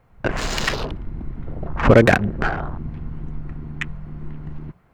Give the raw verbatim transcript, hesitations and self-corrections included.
for a gun.